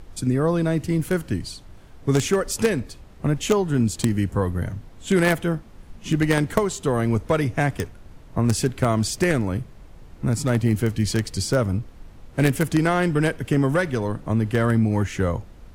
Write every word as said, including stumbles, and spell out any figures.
in the early nineteen fifties with a short stint on a children's T V program. Soon after, she began co-starring with Buddy Hackett on the sitcom Stanley, and that's nineteen fifty-six to seven. And in fifty-nine, Burnett became a regular on the Gary Moore Show.